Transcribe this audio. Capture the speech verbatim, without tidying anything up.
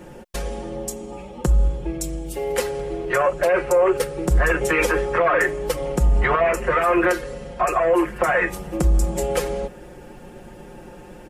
Your Air Force has been destroyed. You are surrounded on all sides.